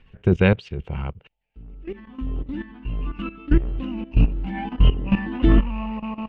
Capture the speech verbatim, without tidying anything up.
der Selbsthilfe haben.